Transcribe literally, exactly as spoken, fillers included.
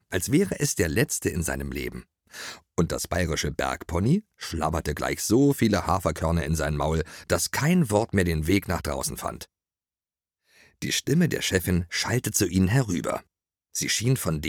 als wäre es der letzte in seinem Leben. Und das bayerische Bergpony schlabberte gleich so viele Haferkörner in sein Maul, dass kein Wort mehr den Weg nach draußen fand. Die Stimme der Chefin schallte zu ihnen herüber. Sie schien von